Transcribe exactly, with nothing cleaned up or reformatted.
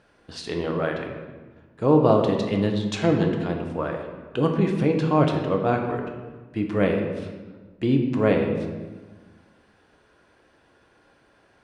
in your writing. Go about it in a determined kind of way. Don't be faint-hearted or backward. Be brave. Be brave.